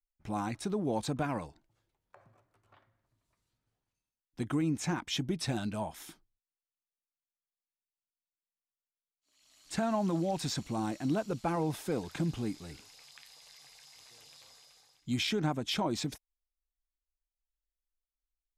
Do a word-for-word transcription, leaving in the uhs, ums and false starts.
Apply to the water barrel. The green tap should be turned off. Turn on the water supply and let the barrel fill completely. You should have a choice of